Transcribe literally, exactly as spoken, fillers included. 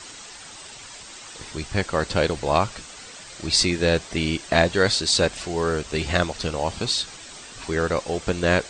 if we pick our title block, we see that the address is set for the Hamilton office. If we were to open that